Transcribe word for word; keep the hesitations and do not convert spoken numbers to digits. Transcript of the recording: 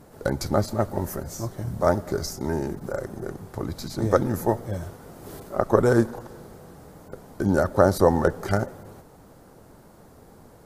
international conference. Okay. Bankers, ni politicians, but you for. Yeah. I could in your question some